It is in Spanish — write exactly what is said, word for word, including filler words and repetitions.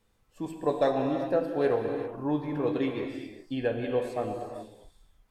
Sus protagonistas fueron Rudy Rodríguez y Danilo Santos.